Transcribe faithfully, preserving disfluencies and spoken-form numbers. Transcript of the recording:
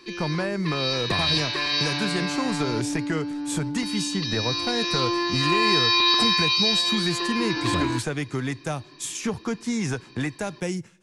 quand même euh, pas rien. La deuxième chose, c'est que ce déficit des retraites, euh, il est euh, complètement sous-estimé, puisque ouais. vous savez que l'État surcotise, l'État paye